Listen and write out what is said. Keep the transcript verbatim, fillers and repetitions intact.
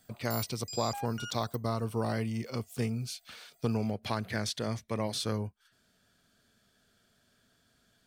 podcast as a platform to talk about a variety of things, the normal podcast stuff, but also